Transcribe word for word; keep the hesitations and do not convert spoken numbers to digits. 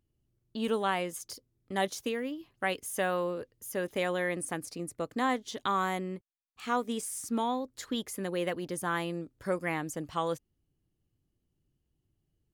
utilized nudge theory, right? So so Thaler and Sunstein's book Nudge on how these small tweaks in the way that we design programs and policies